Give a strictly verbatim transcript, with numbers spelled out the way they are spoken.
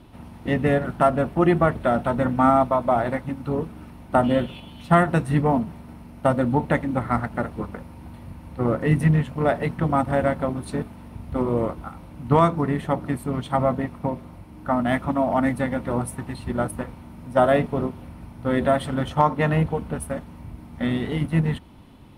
এদের তাদের পরিবারটা, তাদের মা বাবা, এরা কিন্তু তাদের সারাটা জীবন তাদের বুকটা কিন্তু হাহাকার করবে। তো এই জিনিসগুলো একটু মাথায় রাখা উচিত। তো দোয়া করি সব কিছু স্বাভাবিক হোক, কারণ এখনো অনেক জায়গাতে অস্থিতিশীল আছে, যারাই করুক। তো এটা আসলে সজ্ঞানেই করতেছে এই জিনিস।